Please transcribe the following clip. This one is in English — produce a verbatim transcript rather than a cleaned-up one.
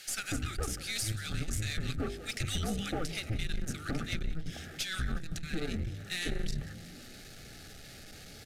So there's no excuse really, is there? Like, we can all find ten minutes, or it can even during the day, and